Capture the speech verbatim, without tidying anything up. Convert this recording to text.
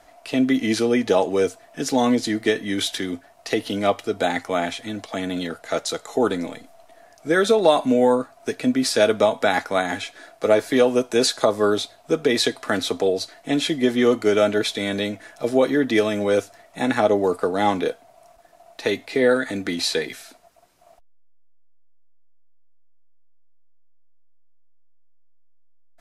can be easily dealt with as long as you get used to taking up the backlash and planning your cuts accordingly. There's a lot more that can be said about backlash, but I feel that this covers the basic principles and should give you a good understanding of what you're dealing with and how to work around it. Take care and be safe.